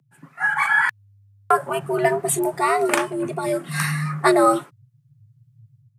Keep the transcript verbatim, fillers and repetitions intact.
Pag may kulang pa sa mukha nyo, kung hindi pa kayo, ano,